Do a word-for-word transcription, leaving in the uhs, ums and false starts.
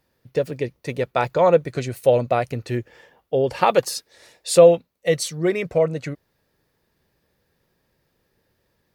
difficult get, to get back on it because you've fallen back into old habits. So it's really important that you